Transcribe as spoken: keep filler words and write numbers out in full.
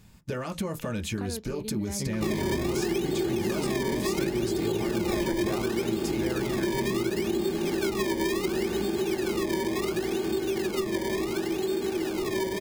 Their outdoor furniture is built to withstand the elements, featuring rusty stainless steel